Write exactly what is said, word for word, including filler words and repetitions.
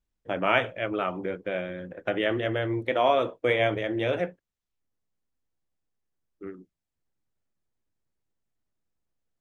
thoải mái em làm được, ờ, tại vì em em em cái đó quê em thì em nhớ hết. Ừ.